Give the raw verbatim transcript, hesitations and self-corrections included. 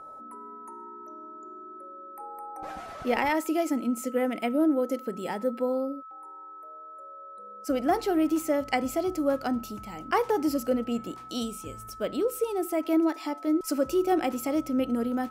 Yeah, I asked you guys on Instagram and everyone voted for the other bowl. So with lunch already served, I decided to work on tea time. I thought this was going to be the easiest, but you'll see in a second what happened. So for tea time, I decided to make Norimaki